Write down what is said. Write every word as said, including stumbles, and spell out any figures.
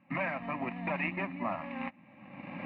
America would study Islam.